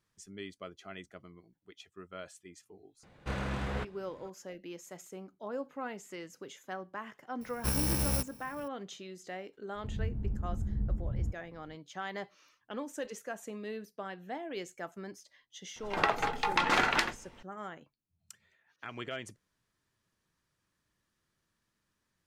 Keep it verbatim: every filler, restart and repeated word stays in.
some moves by the Chinese government which have reversed these falls. We will also be assessing oil prices, which fell back under one hundred dollars a barrel on Tuesday, largely because of what is going on in China, and also discussing moves by various governments to shore up security of supply. And we're going to